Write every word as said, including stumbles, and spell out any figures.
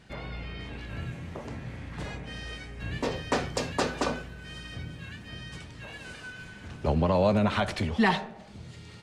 لو مروان انا هقتله. لا